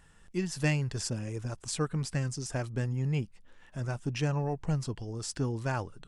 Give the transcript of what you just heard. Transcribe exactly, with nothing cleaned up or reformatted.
It is vain to say that the circumstances have been unique and that the general principle is still valid.